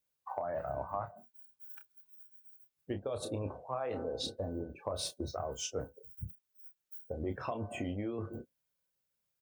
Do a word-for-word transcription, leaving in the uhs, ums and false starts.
quiet our heart. Because in quietness and in trust is our strength. When we come to you